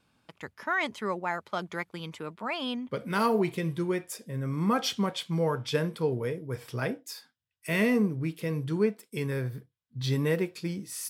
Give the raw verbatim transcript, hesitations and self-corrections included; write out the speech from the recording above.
electric current through a wire plug directly into a brain. But now we can do it in a much, much more gentle way with light, and we can do it in a genetically